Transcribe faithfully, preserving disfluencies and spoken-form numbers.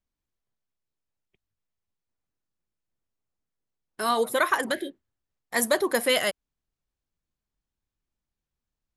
اه، وبصراحة اثبتوا اثبتوا كفاءة.